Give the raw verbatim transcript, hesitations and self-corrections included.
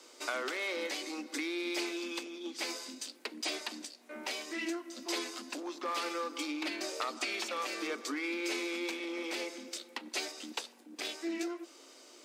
a resting place. Who's gonna give a piece of their bread?